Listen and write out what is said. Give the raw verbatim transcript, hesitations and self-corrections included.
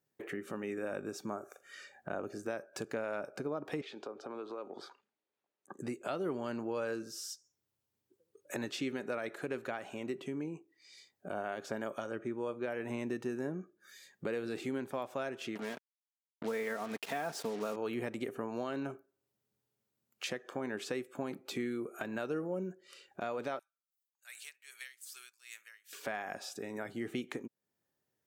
victory for me the, this month uh, because that took a, took a lot of patience on some of those levels. The other one was an achievement that I could have got handed to me because uh, I know other people have got it handed to them, but it was a human fall flat achievement where on the castle level, you had to get from one checkpoint or save point to another one uh, without, like, you had to do it very fluidly and very fast, and like your feet couldn't